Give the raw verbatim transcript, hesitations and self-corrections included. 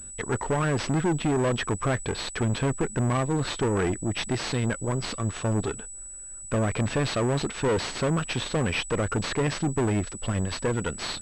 It requires little geological practice to interpret the marvellous story which this scene at once unfolded, though I confess I was at first so much astonished that I could scarcely believe the plainest evidence.